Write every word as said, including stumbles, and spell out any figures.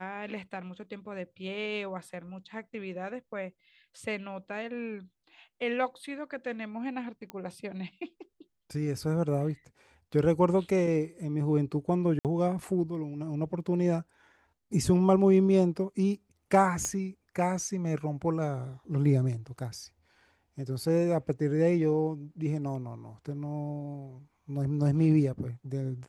el estar mucho tiempo de pie o hacer muchas actividades, pues se nota el, el óxido que tenemos en las articulaciones. Sí, eso es verdad, ¿viste? Yo recuerdo que en mi juventud, cuando yo jugaba fútbol, una, una oportunidad, hice un mal movimiento y casi, casi me rompo la- los ligamentos, casi. Entonces, a partir de ahí yo dije, no, no, no, esto no, no es, no es mi vía, pues. De-